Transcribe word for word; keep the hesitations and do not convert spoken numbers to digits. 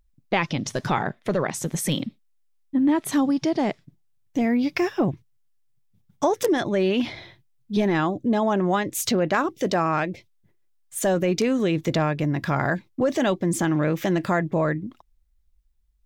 back into the car for the rest of the scene. And that's how we did it. There you go. Ultimately, you know, no one wants to adopt the dog, so they do leave the dog in the car with an open sunroof and the cardboard